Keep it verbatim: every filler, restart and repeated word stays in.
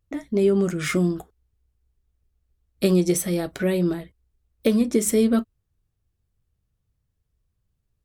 n'ey'omu rujungu. Enyegyesa ya primary, enyegyesa ei ba